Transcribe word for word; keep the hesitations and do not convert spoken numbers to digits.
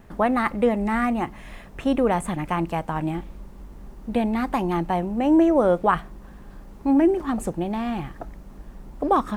ว่าณเดือนหน้าเนี่ยพี่ดูแลสถานการณ์แกตอนเนี้ยเดือนหน้าแต่งงานไปไม่ไม่เวิร์กว่ะมึงไม่มีความสุขแน่ๆก็บอกเขา